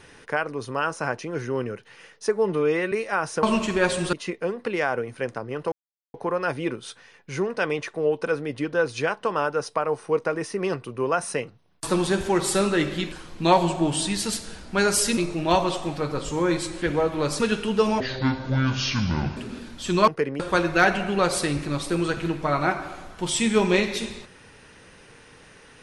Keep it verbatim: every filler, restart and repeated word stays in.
Carlos Massa Ratinho Júnior. Segundo ele, a ação nós não tivéssemos ampliar o enfrentamento ao coronavírus, juntamente com outras medidas já tomadas para o fortalecimento do LACEN. Estamos reforçando a equipe, novos bolsistas, mas assim com novas contratações, agora do LACEN, de tudo é um reconhecimento. Se nós permite a qualidade do LACEN que nós temos aqui no Paraná, possivelmente